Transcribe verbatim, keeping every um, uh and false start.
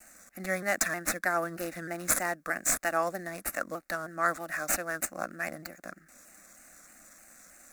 And during that time Sir Gawain gave him many sad brunts, that all the knights that looked on marvelled how Sir Launcelot might endure them.